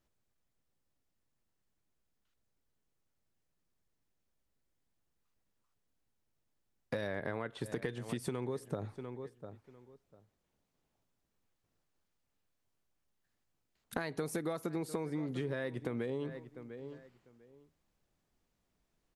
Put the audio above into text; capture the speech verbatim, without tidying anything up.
É, é um artista que é difícil não gostar. Ah, então você gosta de um sonzinho de reggae também?